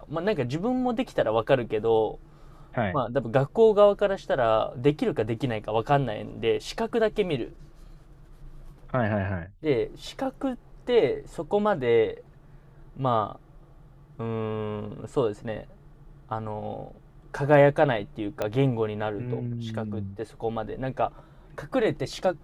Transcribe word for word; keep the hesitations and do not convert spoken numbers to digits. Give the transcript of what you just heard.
まあなんか自分もできたらわかるけど、はい、まあ多分学校側からしたらできるかできないかわかんないんで資格だけ見る。はいはいはい。で資格ってそこまでまあうーんそうですねあの輝かないっていうか言語になると資格ってそこまでなんか隠れて資格